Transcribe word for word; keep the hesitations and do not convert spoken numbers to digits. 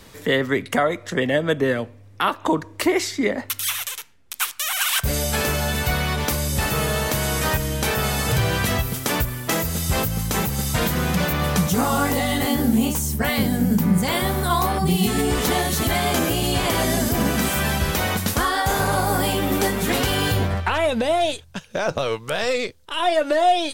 Favourite character in Emmerdale? I could kiss you. Jordan and his friends and all the usual shenanigans. Following the dream. Hiya, mate. Hello, mate. Hiya, mate.